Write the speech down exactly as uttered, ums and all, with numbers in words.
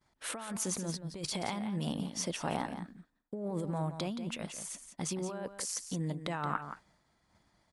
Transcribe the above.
France's most bitter enemy, citoyenne, all the more dangerous as he works in the dark.